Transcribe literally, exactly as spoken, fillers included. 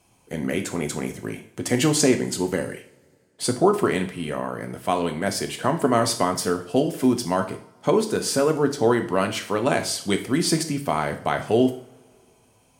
in May twenty twenty-three. Potential savings will vary. Support for N P R and the following message come from our sponsor, Whole Foods Market. Host a celebratory brunch for less with three sixty-five by Whole